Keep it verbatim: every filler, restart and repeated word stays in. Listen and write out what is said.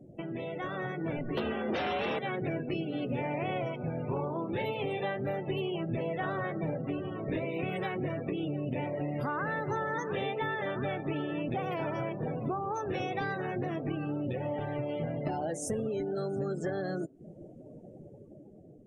मेरा नबी मेरा नबी है, ओ मेरा नबी मेरा नबी मेरा नबी है। हाँ हाँ मेरा नबी है, वो मेरा नबी है। यासीन मुज़म्मिल